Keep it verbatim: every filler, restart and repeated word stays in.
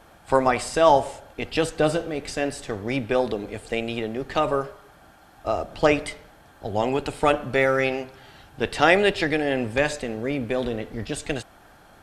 For myself, it just doesn't make sense to rebuild them if they need a new cover, uh, plate, along with the front bearing. The time that you're going to invest in rebuilding it, you're just going to